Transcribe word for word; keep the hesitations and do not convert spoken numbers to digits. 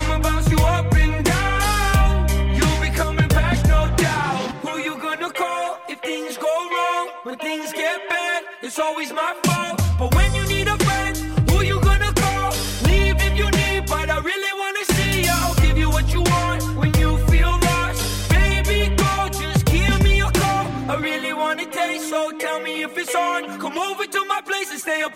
I'ma bounce you up and down. You'll be coming back, no doubt. Who you gonna call if things go wrong? When things get bad, it's always my fault. But when you need a friend, who you gonna call? Leave if you need, but I really wanna see you. I'll give you what you want when you feel lost. Baby, go, just give me a call. I really wanna taste, so tell me if it's on. Come over to my place and stay up